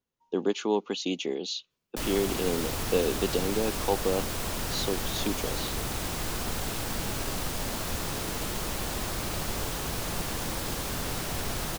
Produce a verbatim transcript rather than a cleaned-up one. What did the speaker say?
The ritual procedures appeared in the Vedanga Kalpa Sutras.